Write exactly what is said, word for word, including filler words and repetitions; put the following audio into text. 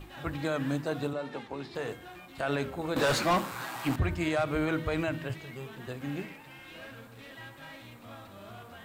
ఇప్పటికే మిగతా జిల్లాలతో పోలిస్తే చాలా ఎక్కువగా చేస్తున్నాం. ఇప్పటికీ యాభై వేల పైన టెస్టులు చేయడం జరిగింది.